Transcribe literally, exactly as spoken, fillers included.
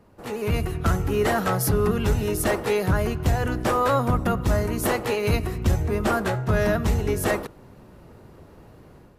आंकी रहा सुलुई सके हाई करू तो होटो परी सके जब पे मदद पे मिली सके।